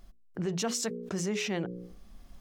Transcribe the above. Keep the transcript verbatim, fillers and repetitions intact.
the juxtaposition